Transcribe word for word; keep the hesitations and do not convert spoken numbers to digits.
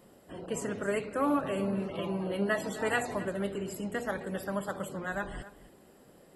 que es el proyecto en, en, en unas esferas completamente distintas a las que no estamos acostumbradas.